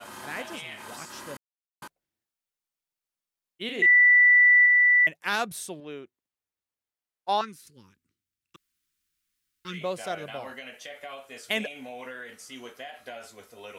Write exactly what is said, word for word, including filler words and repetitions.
and I just watched them. It is an absolute onslaught on both sides of the ball. Now we're going to check out this main motor and see what that does with the little